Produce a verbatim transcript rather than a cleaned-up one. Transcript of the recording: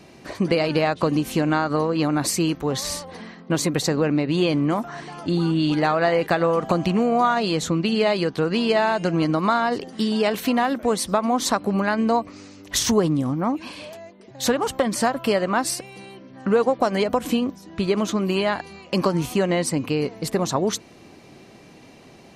de aire acondicionado y aún así pues no siempre se duerme bien, ¿no? Y la ola de calor continúa y es un día y otro día durmiendo mal y al final pues vamos acumulando sueño, ¿no? Solemos pensar que además luego cuando ya por fin pillemos un día en condiciones en que estemos a gusto